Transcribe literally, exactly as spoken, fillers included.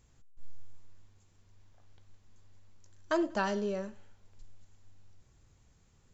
анталия